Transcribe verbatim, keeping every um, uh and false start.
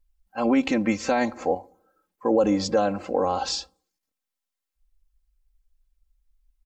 And we can be thankful for what He's done for us.